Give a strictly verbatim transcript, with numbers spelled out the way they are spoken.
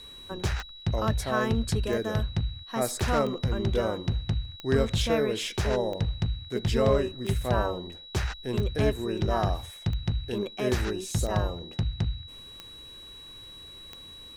Our time together has come undone. We'll cherish all the joy we found in every laugh, in every sound.